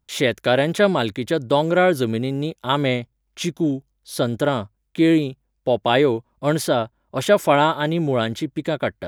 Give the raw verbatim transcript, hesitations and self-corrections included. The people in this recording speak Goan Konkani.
शेतकारांच्या मालकीच्या दोंगराळ जमनींनी आंबे, चिकू, संत्रां, केळीं, पोपायो, अणसां अश्या फळां आनी मुळांचीं पिकां काडटात.